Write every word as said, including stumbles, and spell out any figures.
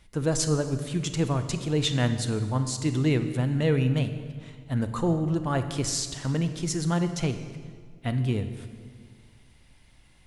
The vessel that with fugitive articulation answered, once did live and merry make, and the cold lip I kissed, how many kisses might it take and give?